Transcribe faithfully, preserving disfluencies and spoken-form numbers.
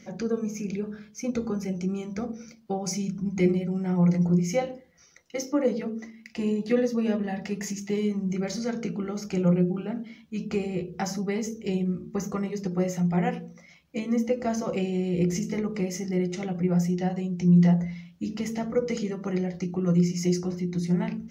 a tu domicilio sin tu consentimiento o sin tener una orden judicial. Es por ello que yo les voy a hablar que existen diversos artículos que lo regulan y que a su vez eh, pues con ellos te puedes amparar. En este caso eh, existe lo que es el derecho a la privacidad e intimidad y que está protegido por el artículo dieciséis constitucional.